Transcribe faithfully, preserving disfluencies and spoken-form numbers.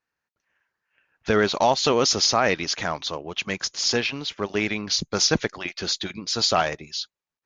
There is also a Societies Council which makes decisions relating specifically to student societies.